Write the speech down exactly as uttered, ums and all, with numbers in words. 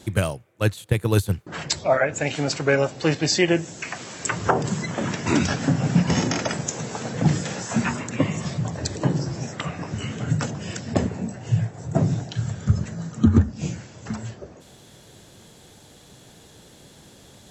Bell. Let's take a listen. All right. Thank you, Mister Bailiff. Please be seated.